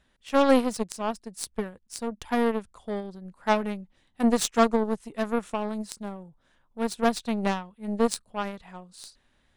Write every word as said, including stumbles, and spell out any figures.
Surely his exhausted spirit, so tired of cold and crowding and the struggle with the ever-falling snow, was resting now in this quiet house.